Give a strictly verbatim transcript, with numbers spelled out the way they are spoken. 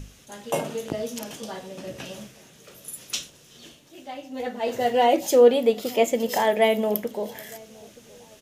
बाकी complete guys मैं आपको बाद में करती हूँ। गाइस मेरा भाई कर रहा है चोरी, देखिए कैसे निकाल रहा है नोट को।